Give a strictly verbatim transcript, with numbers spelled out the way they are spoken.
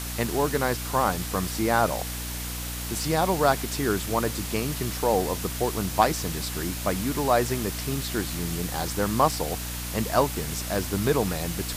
and organized crime from Seattle. The Seattle racketeers wanted to gain control of the Portland vice industry by utilizing the Teamsters Union as their muscle and Elkins as the middleman between